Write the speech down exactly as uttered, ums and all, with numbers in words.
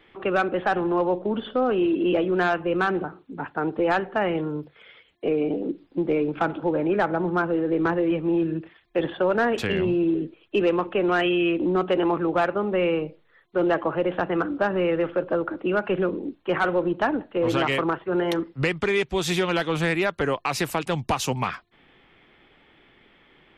que va a empezar un nuevo curso y, y hay una demanda bastante alta en eh, de infanto juvenil, hablamos más de, de más de diez mil personas, sí. y, y vemos que no hay no tenemos lugar donde donde acoger esas demandas de, de oferta educativa, que es lo que es algo vital, que, o sea, la que formación es... Ven predisposición en la consejería, pero hace falta un paso más.